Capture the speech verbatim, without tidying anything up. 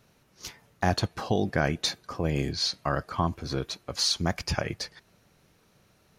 Attapulgite clays are a composite of smectite.